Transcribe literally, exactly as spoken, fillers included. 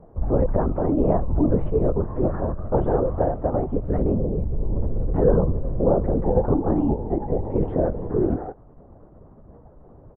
Компания «Будущее успеха». Пожалуйста, оставайтесь на линии. Hello, welcome to the company Success Future, please.